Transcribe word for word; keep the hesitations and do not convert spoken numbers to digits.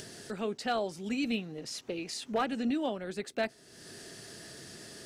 Hotels leaving this space. Why do the new owners expect